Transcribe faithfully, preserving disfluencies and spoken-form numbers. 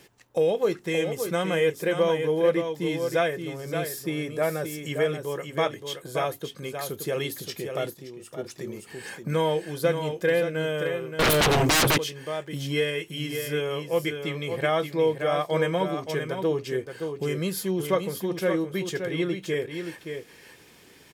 O ovoj temi s nama je trebao govoriti zajedno u emisiji danas i Velibor Babić, zastupnik Socijalističke partije u Skupštini. No, u zadnji tren Babić je iz objektivnih razloga onemogućen da dođe u emisiju. U svakom slučaju, bit će prilike